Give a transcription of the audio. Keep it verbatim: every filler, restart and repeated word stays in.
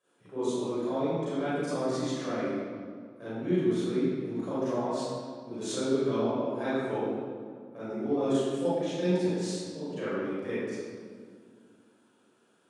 It was of a kind to advertise his trade, and ludicrously in contrast with the sober garb of Hag Fulk and the almost foppish daintiness of Jeremy Pitt.